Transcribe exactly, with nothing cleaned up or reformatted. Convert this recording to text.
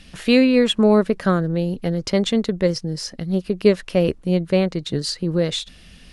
A few years more of economy and attention to business, and he could give Kate the advantages he wished.